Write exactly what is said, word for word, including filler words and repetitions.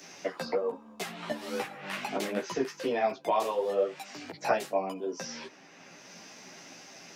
So, I mean, a sixteen ounce bottle of Tite Bond is